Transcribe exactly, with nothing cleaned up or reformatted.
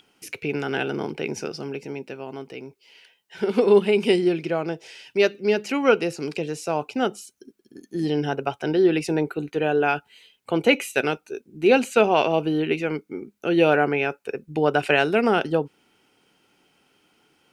pinnarna eller någonting så, som liksom inte var någonting att hänga i julgranen. Men jag, men jag tror att det som kanske saknats i den här debatten, det är ju liksom den kulturella kontexten. Att dels så har, har vi ju liksom att göra med att båda föräldrarna jobbar